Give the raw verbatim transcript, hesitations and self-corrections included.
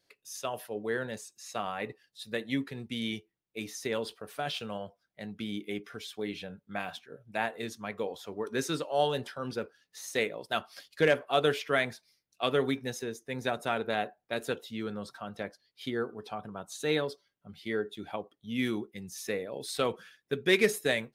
self-awareness side so that you can be a sales professional and be a persuasion master. That is my goal. So we're, this is all in terms of sales. Now, you could have other strengths, other weaknesses, things outside of that. That's up to you in those contexts. Here, we're talking about sales. I'm here to help you in sales. So the biggest thing